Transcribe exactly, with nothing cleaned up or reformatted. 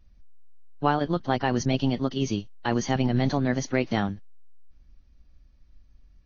While it looked like I was making it look easy, I was having a mental nervous breakdown.